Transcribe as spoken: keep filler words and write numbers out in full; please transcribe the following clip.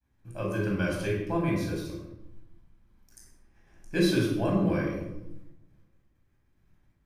of the domestic plumbing system. This is one way